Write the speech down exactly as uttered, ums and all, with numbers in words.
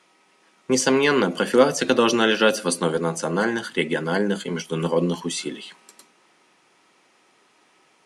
Несомненно, профилактика должна лежать в основе национальных, региональных и международных усилий.